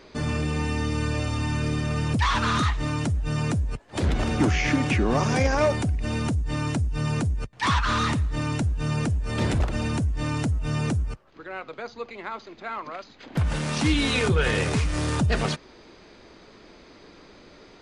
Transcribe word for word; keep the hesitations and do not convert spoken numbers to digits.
You shoot your eye out? We're gonna have the best looking house in town, Russ. Chile.